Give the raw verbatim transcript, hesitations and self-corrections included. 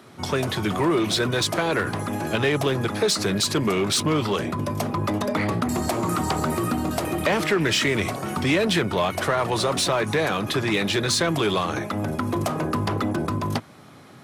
cling to the grooves in this pattern, enabling the pistons to move smoothly. After machining, the engine block travels upside down to the engine assembly line.